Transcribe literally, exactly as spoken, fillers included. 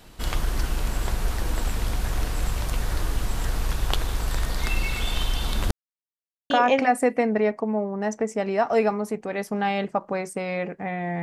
Cada clase tendría como una especialidad, o digamos, si tú eres una elfa, puede ser... Eh...